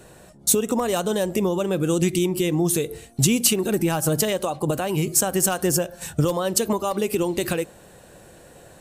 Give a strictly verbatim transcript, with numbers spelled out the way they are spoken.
सूर्य कुमार यादव ने अंतिम ओवर में विरोधी टीम के मुंह से जीत छीनकर इतिहास रचा है, तो आपको बताएंगे। साथ ही साथ इस रोमांचक मुकाबले की रोंगटे खड़े